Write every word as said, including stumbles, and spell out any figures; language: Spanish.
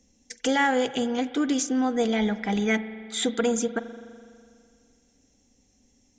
clave en el turismo de la localidad, su principal